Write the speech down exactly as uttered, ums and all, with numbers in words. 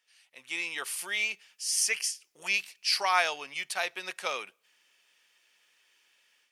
and getting your free six-week trial when you type in the code